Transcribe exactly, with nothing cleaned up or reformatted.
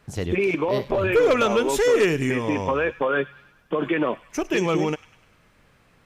En serio. Sí, vos eh, podés. Estoy hablando en serio. Sí, sí, podés, podés. ¿Por qué no? Yo tengo sí, alguna